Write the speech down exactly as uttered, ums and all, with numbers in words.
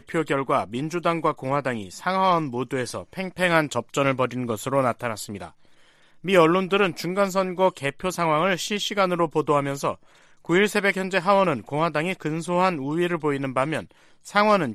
표 결과 민주당과 공화당이 상하원 모두에서 팽팽한 접전을 벌이는 것으로 나타났습니다. 미 언론들은 중간선거 개표 상황을 실시간으로 보도하면서 구일 새벽 현재 하원은 공화당이 근소한 우위를 보이는 반면 상원은